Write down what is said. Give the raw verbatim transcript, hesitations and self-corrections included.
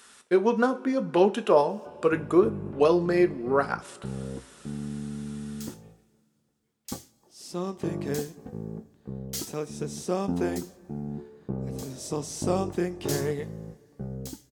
It will not be a boat at all, but a good, well-made raft. Something, kid. I tell you, said something. I saw something, kid.